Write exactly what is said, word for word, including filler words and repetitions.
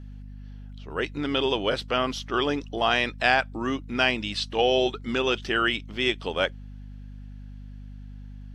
So right in the middle of westbound Sterling line at Route ninety, stalled military vehicle. That